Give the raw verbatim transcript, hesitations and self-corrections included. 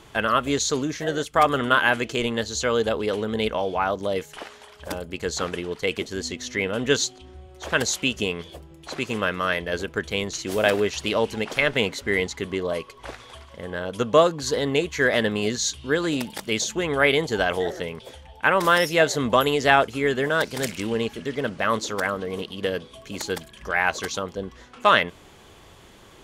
an obvious solution to this problem, and I'm not advocating necessarily that we eliminate all wildlife, uh, because somebody will take it to this extreme. I'm just, just kind of speaking, speaking my mind as it pertains to what I wish the ultimate camping experience could be like. And uh, the bugs and nature enemies, really, they swing right into that whole thing. I don't mind if you have some bunnies out here. They're not going to do anything. They're going to bounce around. They're going to eat a piece of grass or something. Fine.